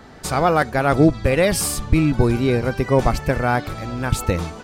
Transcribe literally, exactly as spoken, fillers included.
Zabalak gara gu berez Bilbo hiri erratiko bazterrak nasten.